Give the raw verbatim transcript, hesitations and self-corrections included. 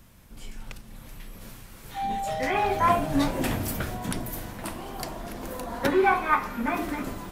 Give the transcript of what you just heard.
扉が閉まります。